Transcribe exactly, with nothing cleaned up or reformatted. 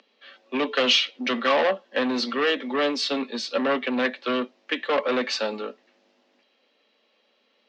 Lukasz Jogała, and his great-grandson is American actor Pico Alexander.